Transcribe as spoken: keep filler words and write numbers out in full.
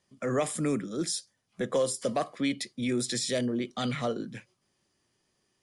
rough noodles because the buckwheat used is generally unhulled.